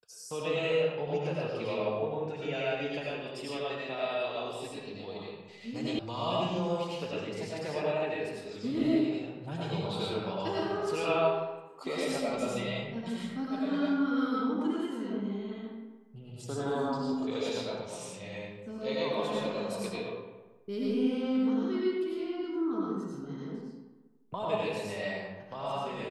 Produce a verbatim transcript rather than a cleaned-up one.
それを見たときは、もう本当にアメリカの内輪ネタが多すぎて、もう、何、周りの人たちめちゃくちゃ笑ってるんですよ。自分でええ何が面白いのか分かんなくて。それは悔しかったですね。わかる。ああ、本当ですよね。うん、それはちょっと悔しかったですね。そう、映画は面白かったんですけど、ええマーベル系のものなんですかね。マーベルですね。マーベル